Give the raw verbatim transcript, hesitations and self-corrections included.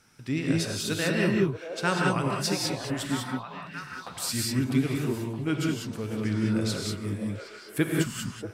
Det er altså, sådan er det jo. Så har man mange ting, som pludselig siger, Gud, det kan du få hundrede tusind for det billede, altså fem tusind.